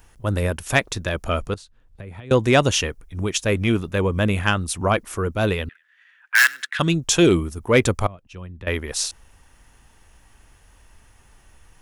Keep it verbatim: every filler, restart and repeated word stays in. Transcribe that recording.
When they had effected their purpose, they hailed the other ship, in which they knew that there were many hands ripe for rebellion, and coming to, the greater part joined Davies.